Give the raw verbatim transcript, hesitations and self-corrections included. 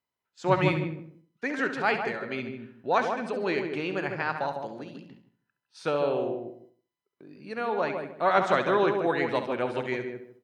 So, I mean, things are tight there. I mean, Washington's only a game and a half off the lead. So, you know, like, or, I'm sorry, they're only four games off the lead. I was looking at